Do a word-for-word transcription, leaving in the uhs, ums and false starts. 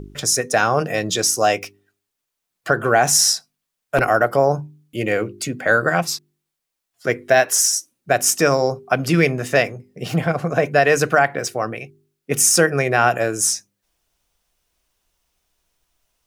to sit down and just like progress an article, you know, two paragraphs. Like that's, that's still, I'm doing the thing, you know, like that is a practice for me. It's certainly not as